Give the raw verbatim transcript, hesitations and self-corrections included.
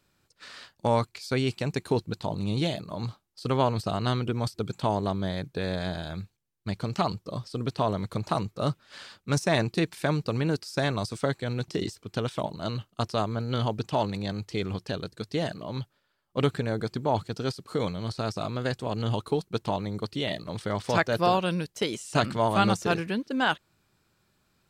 Och så gick inte kortbetalningen igenom. Så då var de så här, nej men du måste betala med, eh, med kontanter. Så du betalar med kontanter. Men sen typ femton minuter senare så fick jag en notis på telefonen. Att så här, men nu har betalningen till hotellet gått igenom. Och då kunde jag gå tillbaka till receptionen och säga så här, men vet du vad, nu har kortbetalningen gått igenom. För jag har fått tack ett, vare notisen. Tack vare för annars notis. Hade du inte märkt.